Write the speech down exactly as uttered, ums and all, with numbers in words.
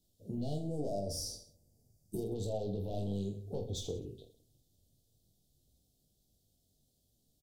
Nonetheless, it was all divinely orchestrated.